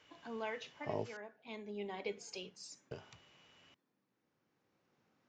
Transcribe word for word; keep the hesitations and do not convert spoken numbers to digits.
A large part of Europe and the United States.